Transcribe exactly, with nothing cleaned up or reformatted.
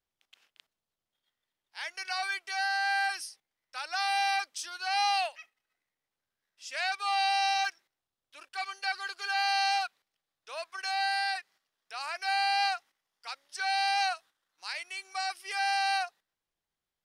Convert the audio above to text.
And now it is Talak Shudo Shebon Turkamunda Gudukula Dopade Dahana Kabja Mining Mafia